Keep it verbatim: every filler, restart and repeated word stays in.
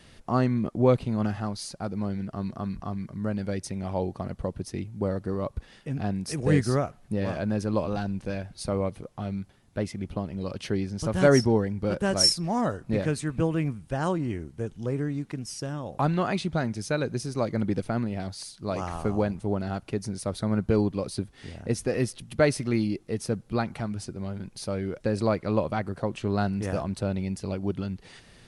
I'm working on a house at the moment. I'm I'm I'm, I'm renovating a whole kind of property where I grew up. In, and where you grew up? Yeah, wow. And there's a lot of land there, so I've I'm basically planting a lot of trees and but stuff. Very boring, but, but that's like, smart because yeah. you're building value that later you can sell. I'm not actually planning to sell it. This is like going to be the family house, like wow. for when for when I have kids and stuff. So I'm going to build lots of. Yeah. It's the, it's basically it's a blank canvas at the moment. So there's like a lot of agricultural land yeah. that I'm turning into like woodland.